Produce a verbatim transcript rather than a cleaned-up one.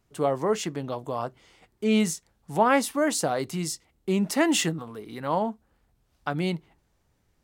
to our worshiping of God is vice versa. It is intentionally, you know. I mean,